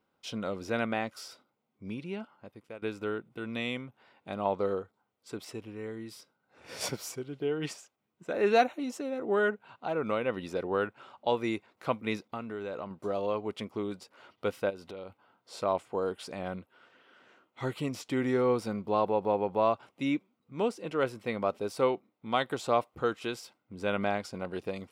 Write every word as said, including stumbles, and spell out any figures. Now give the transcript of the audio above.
of ZeniMax Media, I think that is their, their name, and all their subsidiaries. Subsidiaries? Is that, is that how you say that word? I don't know. I never use that word. All the companies under that umbrella, which includes Bethesda, Softworks, and Arcane Studios, and blah, blah, blah, blah, blah. The most interesting thing about this, so Microsoft purchased ZeniMax and everything